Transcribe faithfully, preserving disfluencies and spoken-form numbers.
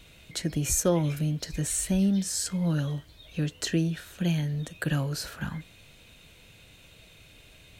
to dissolve into the same soil your tree friend grows from.